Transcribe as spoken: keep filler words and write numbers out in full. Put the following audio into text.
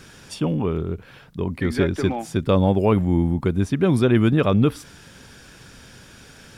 Euh, donc c'est, c'est, c'est un endroit que vous, vous connaissez bien. Vous allez venir à neuf